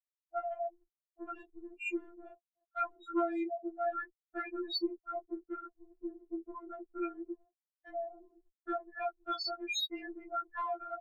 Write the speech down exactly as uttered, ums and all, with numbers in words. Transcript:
Understanding on how to